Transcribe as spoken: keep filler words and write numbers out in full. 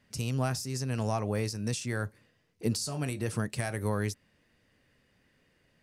team last season in a lot of ways, and this year in so many different categories.